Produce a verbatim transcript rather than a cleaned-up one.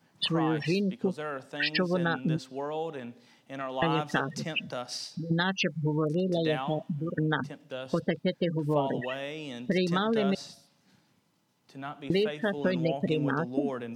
Ринку, що вона стає так. Наче б говорила, яка дурна. Отаке ти говориш. Приймали ми лиця, той не приймати.